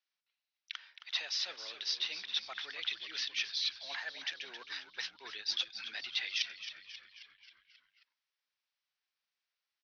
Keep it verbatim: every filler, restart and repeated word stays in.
It has several distinct but related usages, all having to do with Buddhist meditation.